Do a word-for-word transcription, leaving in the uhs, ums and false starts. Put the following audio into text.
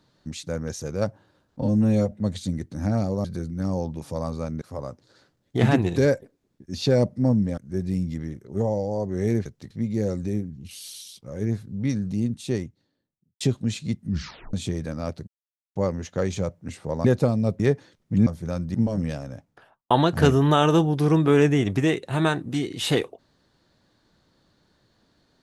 demişler mesela. Onu yapmak için gittin. Ha ulan dedi, ne oldu falan zannet falan. Gidip Yani de şey yapmam ya dediğin gibi. Ya abi herif ettik. Bir geldi s- herif bildiğin şey çıkmış gitmiş şeyden artık varmış kayış atmış falan. Millete anlat diye millet falan bilmem yani. ama Hani kadınlarda bu durum böyle değil. Bir de hemen bir şey